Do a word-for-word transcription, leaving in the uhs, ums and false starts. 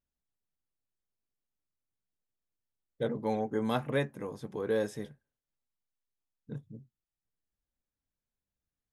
Claro, como que más retro, se podría decir. Ujú.